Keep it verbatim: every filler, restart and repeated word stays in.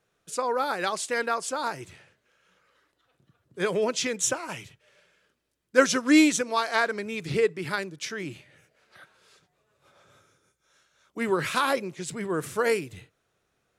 It's all right. I'll stand outside. They don't want you inside. There's a reason why Adam and Eve hid behind the tree. We were hiding because we were afraid.